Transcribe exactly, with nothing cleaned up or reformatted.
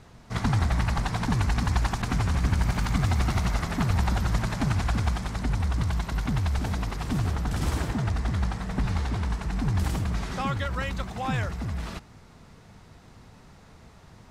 Target range acquired.